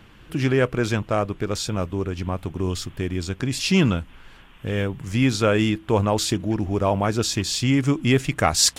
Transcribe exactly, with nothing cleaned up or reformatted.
O projeto de lei apresentado pela senadora de Mato Grosso, Tereza Cristina, é, visa aí tornar o seguro rural mais acessível e eficaz.